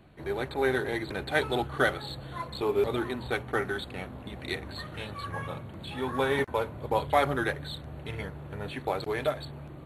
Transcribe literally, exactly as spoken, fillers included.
They like to lay their eggs in a tight little crevice so that other insect predators can't eat the eggs, ants and whatnot. She'll lay but about five hundred eggs in here, and then she flies away and dies.